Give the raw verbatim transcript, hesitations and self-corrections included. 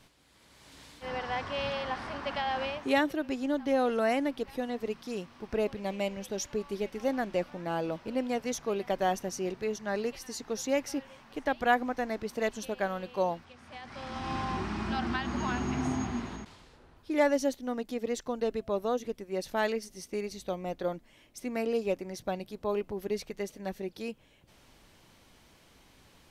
Οι άνθρωποι γίνονται ολοένα και πιο νευρικοί που πρέπει να μένουν στο σπίτι γιατί δεν αντέχουν άλλο. Είναι μια δύσκολη κατάσταση. Ελπίζουν να λήξει στις είκοσι έξι και τα πράγματα να επιστρέψουν στο κανονικό. Χιλιάδες αστυνομικοί βρίσκονται επίποδος για τη διασφάλιση της στήρησης των μέτρων. Στη Μελίγια, την ισπανική πόλη που βρίσκεται στην Αφρική,